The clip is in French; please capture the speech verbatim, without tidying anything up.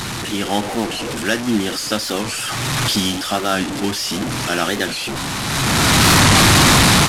Il rencontre Vladimir Sassov qui travaille aussi à la rédaction.